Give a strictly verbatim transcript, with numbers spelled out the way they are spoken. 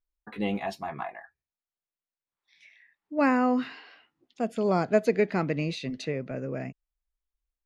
marketing as my minor. Wow. That's a lot. That's a good combination too, by the way.